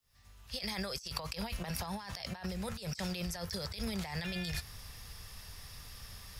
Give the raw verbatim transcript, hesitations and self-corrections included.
Hiện Hà Nội chỉ có kế hoạch bắn pháo hoa tại ba mươi mốt điểm trong đêm giao thừa Tết Nguyên đán năm hai nghìn không trăm hai mươi